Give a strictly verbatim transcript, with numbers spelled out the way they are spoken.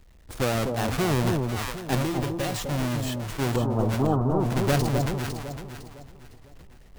But at home, and maybe the best news for the best of us.